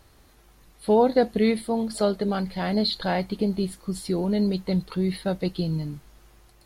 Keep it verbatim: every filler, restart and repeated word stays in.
Vor der Prüfung sollte man keine streitigen Diskussionen mit dem Prüfer beginnen.